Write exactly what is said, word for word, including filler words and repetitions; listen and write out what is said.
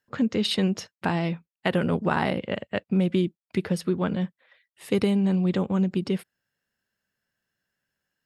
conditioned by, I don't know why, uh, maybe because we want to fit in and we don't want to be different.